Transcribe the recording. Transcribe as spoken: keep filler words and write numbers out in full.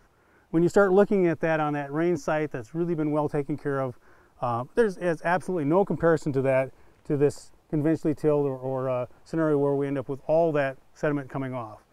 When you start looking at that on that range site that's really been well taken care of, uh, there's, there's absolutely no comparison to that, to this conventionally tilled or, or uh, scenario where we end up with all that sediment coming off.